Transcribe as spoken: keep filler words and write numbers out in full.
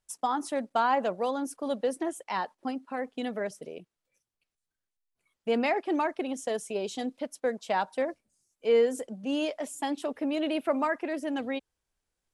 sponsored by the Roland School of Business at Point Park University. The American Marketing Association Pittsburgh chapter is the essential community for marketers in the region.